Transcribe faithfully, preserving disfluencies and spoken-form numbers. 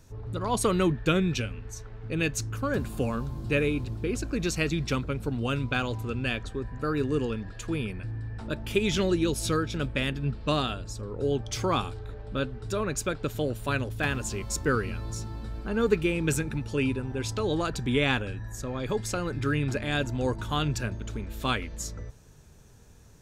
There are also no dungeons. In its current form, Dead Age basically just has you jumping from one battle to the next with very little in between. Occasionally you'll search an abandoned bus or old truck, but don't expect the full Final Fantasy experience. I know the game isn't complete and there's still a lot to be added, so I hope Silent Dreams adds more content between fights.